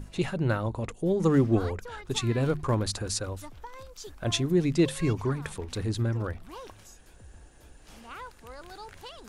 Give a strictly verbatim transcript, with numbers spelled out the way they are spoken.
She had now got all the reward that she had ever promised herself, and she really did feel grateful to his memory. Now for a little pink.